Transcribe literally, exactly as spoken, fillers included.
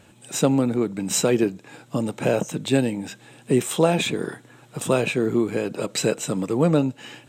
someone who had been sighted on the path to Jennings, a flasher, a flasher who had upset some of the women